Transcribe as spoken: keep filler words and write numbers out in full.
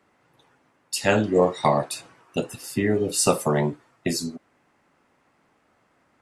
Tell your heart that the fear of suffering is